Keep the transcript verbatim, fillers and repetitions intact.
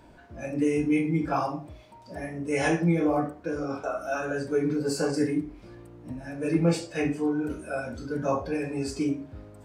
and they made me calm and they helped me a lot. Uh, I was going to the surgery, and I am very much thankful uh, to the doctor and his team